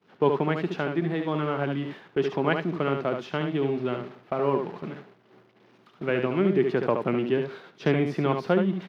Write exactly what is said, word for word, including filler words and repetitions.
با کمک چندین حیوان محلی بهش کمک میکنن تا از چنگ اون زن فرار بکنه. و ادامه میده کتاب و میگه چنین سیناپس‌هایی